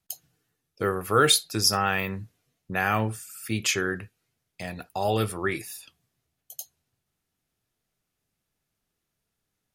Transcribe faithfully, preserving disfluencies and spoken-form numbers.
The reverse design now featured an olive wreath.